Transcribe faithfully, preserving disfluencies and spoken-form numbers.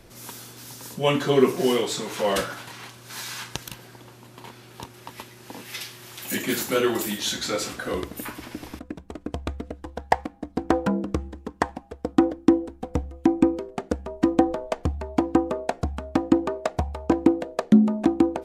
One coat of oil so far. It gets better with each successive coat.